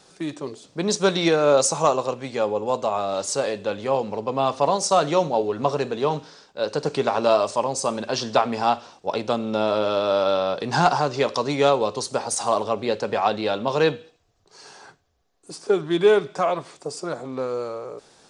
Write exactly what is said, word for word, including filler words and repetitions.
في تونس. بالنسبة للصحراء الغربية والوضع السائد اليوم، ربما فرنسا اليوم أو المغرب اليوم تتكل على فرنسا من أجل دعمها وأيضا إنهاء هذه القضية وتصبح الصحراء الغربية تابعة للمغرب. أستاذ بلال، تعرف تصريح